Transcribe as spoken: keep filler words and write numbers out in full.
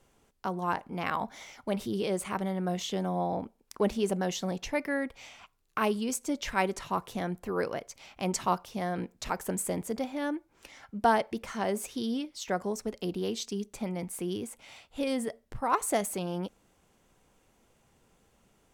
a lot now when he is having an emotional, when he's emotionally triggered. I used to try to talk him through it and talk him, talk some sense into him. But because he struggles with A D H D tendencies, his processing